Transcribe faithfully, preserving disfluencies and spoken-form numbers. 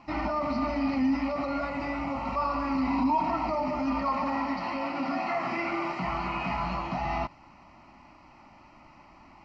Dames en heren, hier aan de leiding van Rotterdam tweeduizend dertien.